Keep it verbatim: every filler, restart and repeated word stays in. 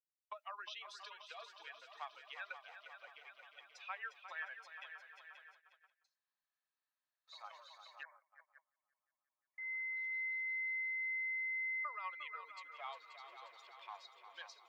But our regime still does win the propaganda battle by getting the entire planet around in the early two thousands, it was almost impossible to miss.